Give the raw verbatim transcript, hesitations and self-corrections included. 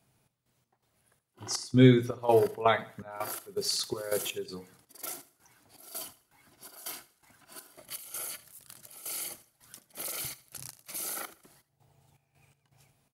And smooth the whole blank now with a square chisel.